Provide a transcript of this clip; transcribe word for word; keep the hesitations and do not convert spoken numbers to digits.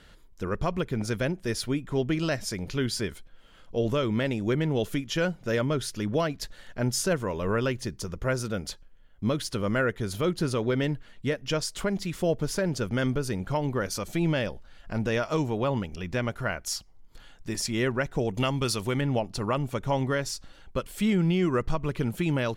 The Republicans' event this week will be less inclusive. Although many women will feature, they are mostly white, and several are related to the president. Most of America's voters are women, yet just twenty-four percent of members in Congress are female, and they are overwhelmingly Democrats. This year, record numbers of women want to run for Congress, but few new Republican female